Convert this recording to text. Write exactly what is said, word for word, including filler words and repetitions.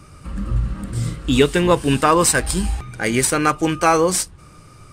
Y yo tengo apuntados aquí. Ahí están apuntados